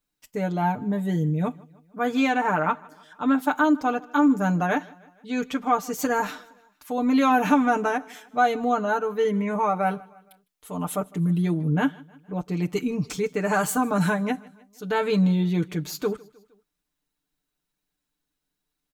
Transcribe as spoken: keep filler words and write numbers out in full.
nackdelar med Vimeo. Vad ger det här då? Ja, men för antalet användare. YouTube har sådär två miljarder användare varje månad och Vimeo har väl tvåhundrafyrtio miljoner. Låter lite ynkligt i det här sammanhanget. Så där vinner ju YouTube stort.